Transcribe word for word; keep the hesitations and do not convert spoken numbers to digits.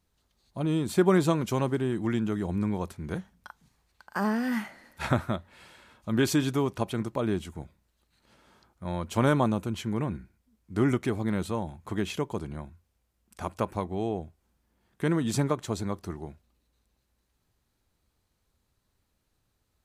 아니, 세 번 이상 전화벨이 울린 적이 없는 것 같은데? 아... 메시지도 답장도 빨리 해주고. 어, 전에 만났던 친구는 늘 늦게 확인해서 그게 싫었거든요. 답답하고 괜히 이 생각 저 생각 들고.